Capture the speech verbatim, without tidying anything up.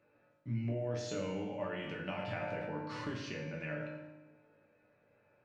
more so are either not Catholic or Christian than they are